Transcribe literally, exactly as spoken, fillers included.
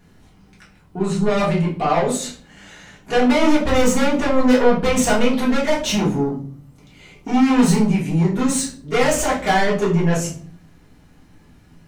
Os nove de paus também representam o pensamento negativo. E os indivíduos dessa carta de nascimento